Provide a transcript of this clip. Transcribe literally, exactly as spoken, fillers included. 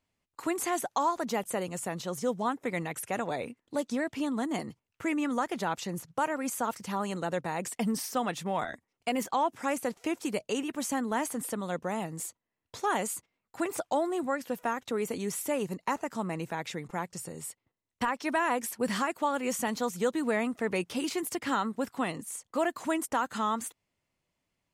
Quince has all the jet-setting essentials you'll want for your next getaway, like European linen, premium luggage options, buttery soft Italian leather bags, and so much more. And is all priced at fifty to eighty percent less than similar brands. Plus, Quince only works with factories that use safe and ethical manufacturing practices. Pack your bags with high-quality essentials you'll be wearing for vacations to come with Quince. Go to quince dot com.